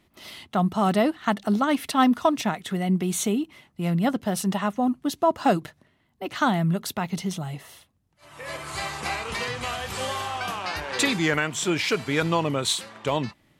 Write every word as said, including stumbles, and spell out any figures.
Don Pardo had a lifetime contract with N B C. The only other person to have one was Bob Hope. Nick Higham looks back at his life. T V announcers should be anonymous. Don